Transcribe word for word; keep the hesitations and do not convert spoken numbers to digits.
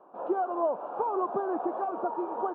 Izquierdo, Pablo Pérez que calza cincuenta.